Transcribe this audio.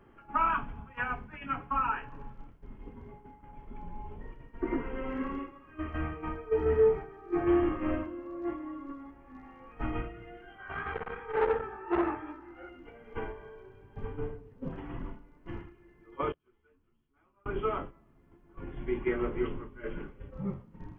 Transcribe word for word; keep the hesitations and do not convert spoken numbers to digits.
We have seen a fight. You lost your sense of smell, Alizar? Don't speak ill of your profession.